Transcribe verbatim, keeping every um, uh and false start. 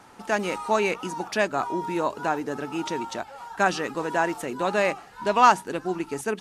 Pitanje ko je i zbog čega ubio Davida Dragičevića, kaže Govedarica i dodaje da vlast Republike Srpske